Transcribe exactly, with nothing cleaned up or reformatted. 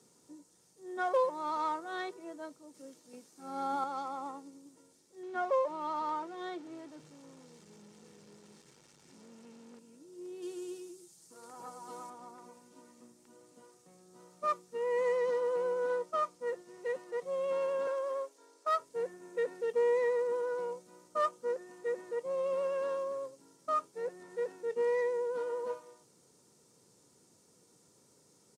No more I hear the cuckoo's sweet song. No more I hear the cuckoo's sweet song. Cuckoo, cuckoo-doo, cuckoo-doo, cuckoo-doo, cuckoo-doo.